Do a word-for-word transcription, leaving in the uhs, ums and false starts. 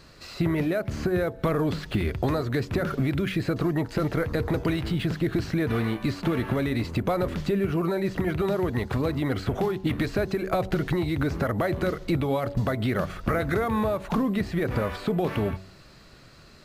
Ассимиляция по-русски. У нас в гостях ведущий сотрудник Центра этнополитических исследований, историк Валерий Степанов, тележурналист-международник Владимир Сухой и писатель, автор книги «Гастарбайтер» Эдуард Багиров. Программа «В круге света» в субботу.